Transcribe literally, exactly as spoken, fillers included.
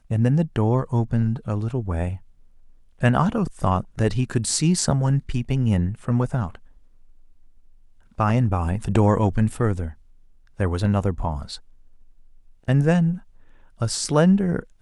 and then the door opened a little way, and Otto thought that he could see someone peeping in from without. By and by the door opened further. There was another pause. And then a slender,